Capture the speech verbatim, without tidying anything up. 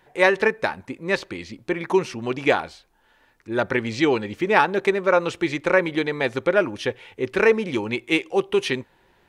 e altrettanti ne ha spesi per il consumo di gas. La previsione di fine anno è che ne verranno spesi tre milioni e mezzo per la luce e tre milioni e ottocento